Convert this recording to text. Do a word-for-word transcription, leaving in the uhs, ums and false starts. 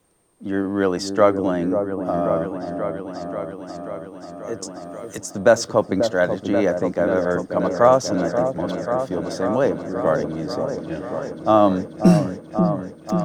you're really struggling, you're really, really struggling, uh, struggling, struggling, struggling, struggling. It's, it's the best coping strategy I think I've ever come across, and I think most people feel the same way regarding music. Um, um, um,